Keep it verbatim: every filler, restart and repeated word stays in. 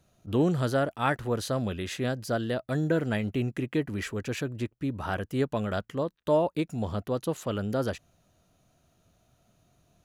दोन हजार आठ वर्सा मलेशियांत जाल्ल्या अंडर नायन्टीन क्रिकेट विश्वचषक जिखपी भारतीय पंगडांतलो तो एक म्हत्वाचो फलंदाज आशिल्लो.